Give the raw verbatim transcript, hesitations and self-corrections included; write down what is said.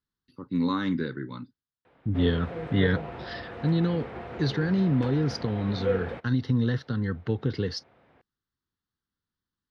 fucking lying to everyone. Yeah, yeah. And you know, is there any milestones or anything left on your bucket list?